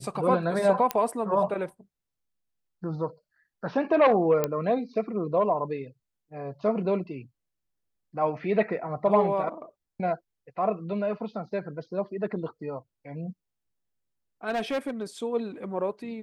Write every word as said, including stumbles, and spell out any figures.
دول الثقافات ناميه. الثقافة أصلا اه مختلفة. بالظبط. بس انت لو لو ناوي تسافر لدوله عربيه، آه، تسافر دوله ايه؟ لو في ايدك، انا طبعا انت عارف هو إحنا اتعرض قدامنا اي فرصه نسافر، بس لو في ايدك الاختيار، فاهمني؟ أنا شايف إن السوق الإماراتي